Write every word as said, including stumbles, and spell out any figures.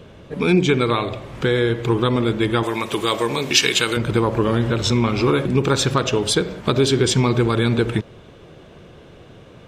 În general, pe programele de government to government, și aici avem câteva programe care sunt majore, nu prea se face offset, va trebui să găsim alte variante prin